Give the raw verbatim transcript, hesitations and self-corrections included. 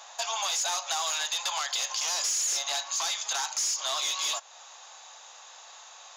album mo is out now already in the market. Yes. And it had five tracks. No, you, you